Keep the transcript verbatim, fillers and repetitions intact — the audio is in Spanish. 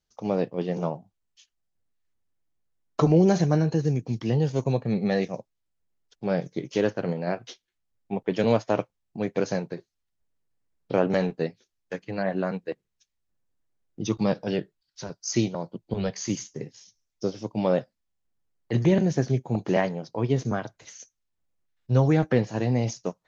Como de, oye, no. Como una semana antes de mi cumpleaños fue como que me dijo, como de, "¿Qui- ¿quieres terminar? Como que yo no voy a estar muy presente, realmente, de aquí en adelante. Y yo como de, oye, o sea, sí, no, tú, tú no existes. Entonces fue como de, el viernes es mi cumpleaños, hoy es martes. No voy a pensar en esto.